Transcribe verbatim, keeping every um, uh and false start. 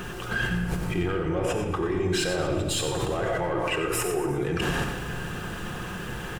He heard a muffled, grating sound and saw a black mark jerk forward and into